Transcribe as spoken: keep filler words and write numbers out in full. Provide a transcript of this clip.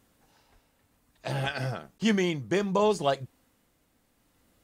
You mean bimbos like